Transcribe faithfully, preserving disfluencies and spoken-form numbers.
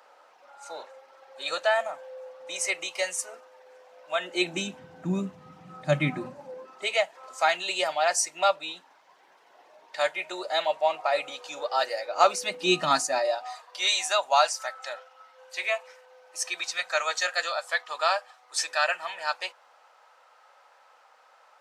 Four, ये होता है ना, बी से डी कैंसिल, वन एक डी, टू थर्टी टू, ठीक है। तो फाइनली ये हमारा sigma B thirty two M upon pi D cube आ जाएगा। अब इसमें के कहाँ से आया, के इज अ वाल्स फैक्टर, ठीक है। इसके बीच में कर्वेचर का जो इफेक्ट होगा उसके कारण हम यहाँ पे